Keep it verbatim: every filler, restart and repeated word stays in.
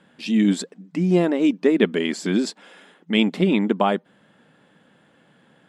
use D N A databases maintained by